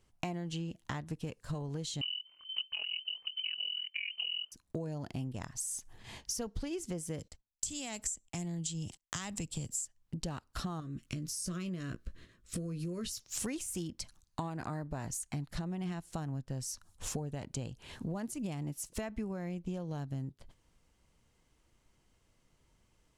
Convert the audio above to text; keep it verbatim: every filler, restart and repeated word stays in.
Energy Advocate Coalition, oil and gas. So please visit T X energy advocates dot com and sign up for your free seat on our bus and come and have fun with us for that day. Once again, it's February the eleventh.